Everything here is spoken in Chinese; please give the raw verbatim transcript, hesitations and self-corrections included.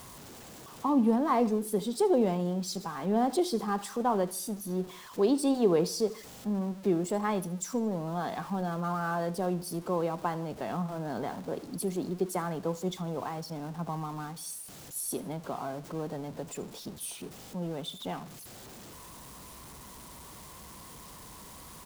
哦，原来如此，是这个原因是吧？原来这是他出道的契机。我一直以为是，嗯，比如说他已经出名了，然后呢，妈妈的教育机构要办那个，然后呢，两个就是一个家里都非常有爱心，然后他帮妈妈写那个儿歌的那个主题曲，我以为是这样子。